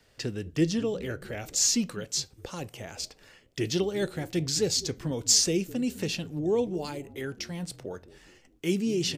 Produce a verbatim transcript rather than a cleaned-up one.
to the Digital Aircraft Secrets podcast. Digital Aircraft exists to promote safe and efficient worldwide air transport, aviation